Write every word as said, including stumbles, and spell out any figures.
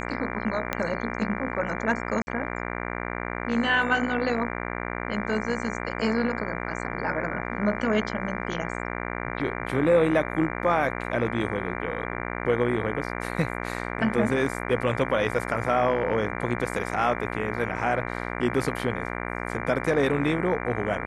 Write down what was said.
sigo como a perder el tiempo con otras cosas y nada más no leo. Entonces, este, eso es lo que me pasa, la verdad. No te voy a echar mentiras. Yo, yo le doy la culpa a los videojuegos. Yo juego videojuegos. Entonces, de pronto por ahí estás cansado o un poquito estresado, te quieres relajar y hay dos opciones: sentarte a leer un libro o jugar.